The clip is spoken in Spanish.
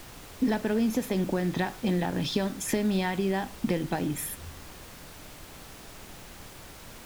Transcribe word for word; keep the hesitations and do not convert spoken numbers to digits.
La provincia se encuentra en la región semiárida del país.